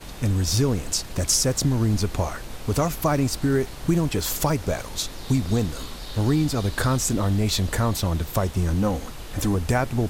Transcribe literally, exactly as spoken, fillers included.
and resilience that sets Marines apart. With our fighting spirit, we don't just fight battles, we win them. Marines are the constant our nation counts on to fight the unknown. And through adaptable